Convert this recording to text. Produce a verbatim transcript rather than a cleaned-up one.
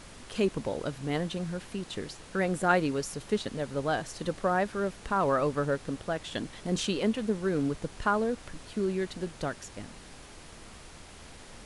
Capable of managing her features, her anxiety was sufficient, nevertheless, to deprive her of power over her complexion, and she entered the room with the pallor peculiar to the dark skin.